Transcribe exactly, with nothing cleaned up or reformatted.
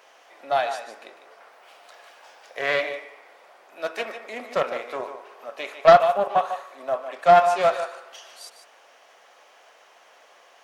najstniki. In na tem internetu, na teh platformah in aplikacijah